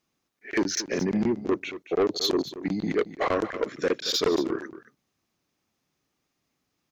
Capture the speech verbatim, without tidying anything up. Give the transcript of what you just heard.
his enemy would also be a part of that soul.